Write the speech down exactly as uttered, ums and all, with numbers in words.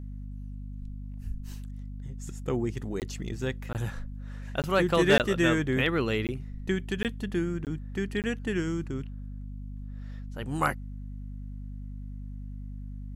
Is this the Wicked Witch music? That's what I called that, the neighbor lady. It's like, Mark.